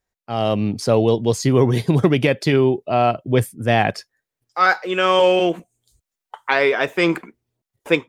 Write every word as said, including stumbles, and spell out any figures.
Um, so we'll we'll see where we where we get to uh, with that. Uh, you know, I I think think